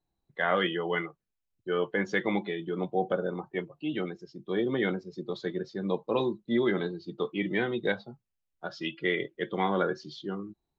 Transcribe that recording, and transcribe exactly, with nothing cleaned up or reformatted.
Y yo, bueno, yo pensé como que yo no puedo perder más tiempo aquí, yo necesito irme, yo necesito seguir siendo productivo, yo necesito irme a mi casa, así que he tomado la decisión